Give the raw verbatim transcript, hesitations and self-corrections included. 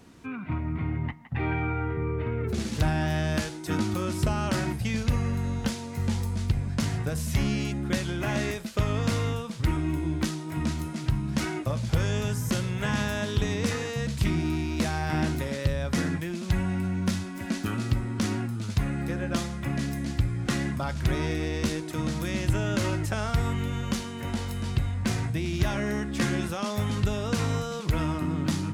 Platypus are few, the secret life of Rue, a personality I never knew. Get it on? My Greta weighs a ton, the archers on the